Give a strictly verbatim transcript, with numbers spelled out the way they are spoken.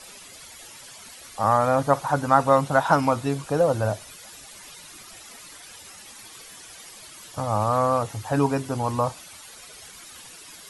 اه انا تاخد حد معاك بقى وانت رايح على المالديف وكده ولا لا؟ اه طب حلو جدا والله.